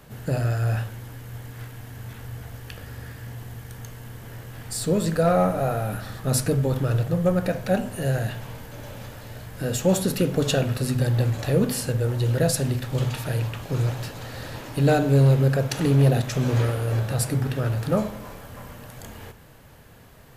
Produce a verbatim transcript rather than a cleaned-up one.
ሶ እዚህ ጋር አስገባውት ማለት ነው በመቀጠል ሶስት ስቴፖች አሉት እዚህ ጋር እንደምታዩት በመጀመሪያ select word file to convert ይላል በመቀጠል ኢሜላችሁን ነው ታስገቡት ማለት ነው